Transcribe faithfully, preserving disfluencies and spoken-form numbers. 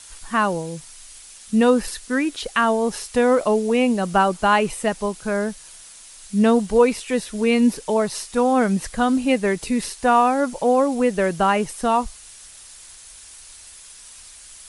Howl. No screech owl stir a wing about thy sepulchre. No boisterous winds or storms come hither to starve or wither thy soft